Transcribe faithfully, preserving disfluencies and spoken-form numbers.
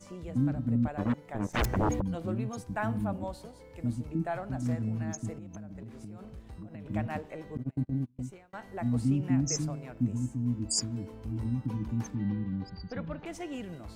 sillas para preparar en casa. Nos volvimos tan famosos que nos invitaron a hacer una serie para televisión con el canal El Gourmet, que se llama La Cocina de Sonia Ortiz. ¿Pero por qué seguirnos?